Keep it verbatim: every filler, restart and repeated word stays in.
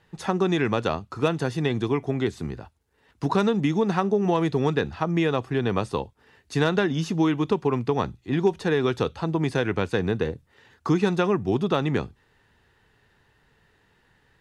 창건일을 맞아 그간 자신의 행적을 공개했습니다. 북한은 미군 항공모함이 동원된 한미연합훈련에 맞서 지난달 이십오일부터 보름 동안 일곱 차례에 걸쳐 탄도미사일을 발사했는데 그 현장을 모두 다니며